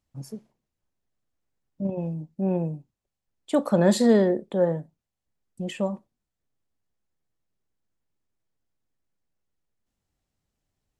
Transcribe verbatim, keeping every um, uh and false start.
子，嗯嗯，就可能是对你说，